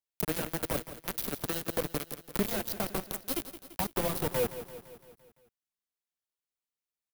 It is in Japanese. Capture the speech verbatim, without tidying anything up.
クリアしたときに、今度はその